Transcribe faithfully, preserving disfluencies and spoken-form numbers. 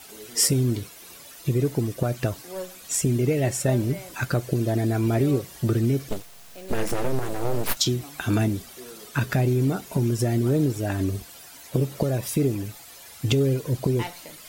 Sindi ebiro kumukwataho Cinderella Sanyu akakundana na Mario Brunetto nazara omwana w'omufuki Amani akarima omuzaani w'emizaano orikukora firimu Joel Okuyo